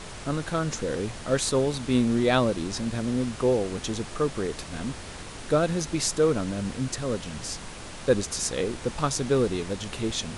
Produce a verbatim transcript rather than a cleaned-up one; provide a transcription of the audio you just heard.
On the contrary, our souls being realities and having a goal which is appropriate to them, God has bestowed on them intelligence, that is to say, the possibility of education.